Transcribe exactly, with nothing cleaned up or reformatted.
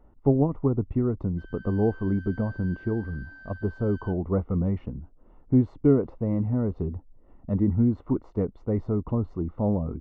For what were the Puritans but the lawfully begotten children of the so-called Reformation, whose spirit they inherited, and in whose footsteps they so closely followed?